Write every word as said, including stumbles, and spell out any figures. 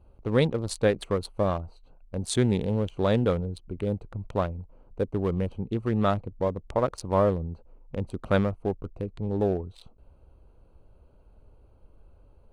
The rent of estates rose fast, and soon the English landowners began to complain that they were met in every market by the products of Ireland, and to clamour for protecting laws.